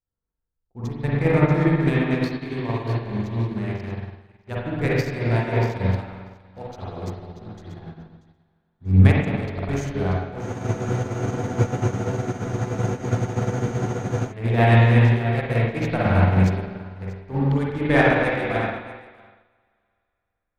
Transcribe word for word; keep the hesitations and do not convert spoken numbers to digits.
Kun sitten kerran syttyneeksi illallisen suunneen ja kukerskellä joskensa oksaloistuu yksinään, niin metsämistä pystyä Meidän ensin eteen pistämäänistä, että tuntui kipeältä tekevän